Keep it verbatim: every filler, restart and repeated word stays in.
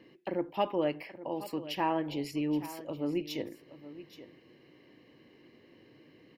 A republic also challenges the oath of allegiance.